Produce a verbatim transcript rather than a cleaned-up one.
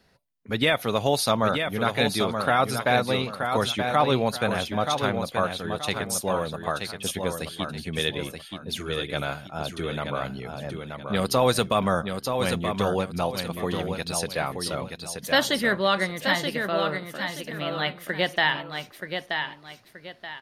But yeah, for the whole summer, yeah, you're not going to deal with crowds as badly. Of course, you probably won't spend as much time in the parks, or you'll take it slower in the parks, just because the heat and humidity is really going to do a number on you. You know, it's always a bummer. You know, it's always a bummer. Dole Whip melts before you even get to sit down. So, especially if you're a blogger and you're trying to take a photo, I mean, like, forget that. Like, forget that. Like, forget that.